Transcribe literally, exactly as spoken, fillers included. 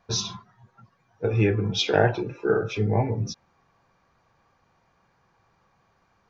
that he had been distracted for a few moments.